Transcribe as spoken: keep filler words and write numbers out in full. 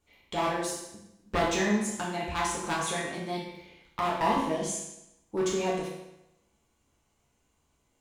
daughter's bedrooms. I'm going to pass the classroom, and then our office, which we have the